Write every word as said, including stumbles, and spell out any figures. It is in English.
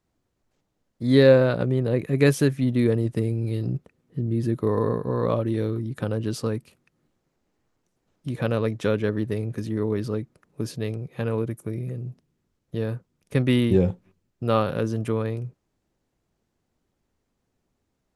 Yeah, I mean, I, I guess if you do anything in in music or or audio, you kind of just like you kind of like judge everything because you're always like listening analytically and yeah, can be Yeah. not as enjoying.